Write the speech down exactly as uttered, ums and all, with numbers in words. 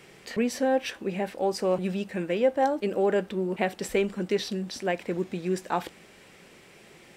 research, we have also U V conveyor belt in order to have the same conditions like they would be used after